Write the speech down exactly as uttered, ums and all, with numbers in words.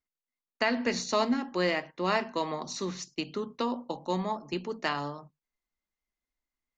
Tal persona puede actuar como sustituto o como diputado.